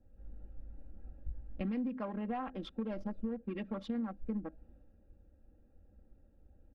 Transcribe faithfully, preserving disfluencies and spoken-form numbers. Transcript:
Hemendik aurrera eskura ezazue Firefoxen azken berri.